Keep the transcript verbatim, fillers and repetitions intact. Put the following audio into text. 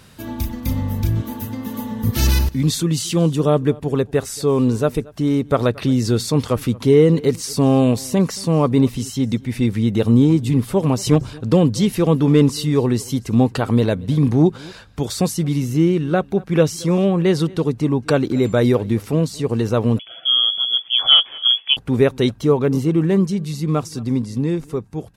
Une solution durable pour les personnes affectées par la crise centrafricaine. Elles sont cinq cents à bénéficier depuis février dernier d'une formation dans différents domaines sur le site Mont Carmel à Bimbo pour sensibiliser la population, les autorités locales et les bailleurs de fonds sur les avantages. Ouverte a été organisée le lundi dix-huit mars deux mille dix-neuf pour